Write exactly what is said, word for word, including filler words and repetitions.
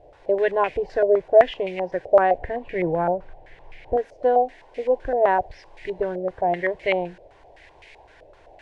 It would not be so refreshing as a quiet country walk, but still, it would perhaps be doing a kinder thing.